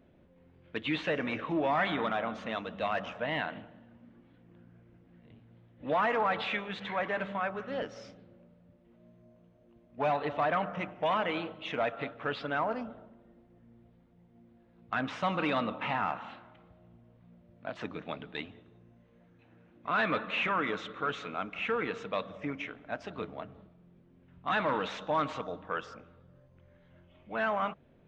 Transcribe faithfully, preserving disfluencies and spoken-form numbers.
But you say to me, who are you? And I don't say I'm a Dodge van. Why do I choose to identify with this? Well, if I don't pick body, should I pick personality? I'm somebody on the path. That's a good one to be. I'm a curious person. I'm curious about the future. That's a good one. I'm a responsible person. Well, I'm